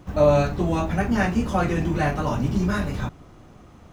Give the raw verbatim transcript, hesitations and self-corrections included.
ตัวพนักงานที่คอยเดินดูแลตลอดนี่ดีมากเลยครับ